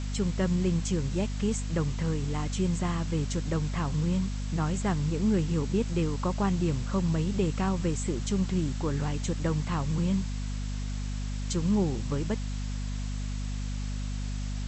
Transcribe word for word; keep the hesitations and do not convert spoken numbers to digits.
Trung tâm linh trưởng Yekis đồng thời là chuyên gia về chuột đồng thảo nguyên, nói rằng những người hiểu biết đều có quan điểm không mấy đề cao về sự trung thủy của loài chuột đồng thảo nguyên. Chúng ngủ với bất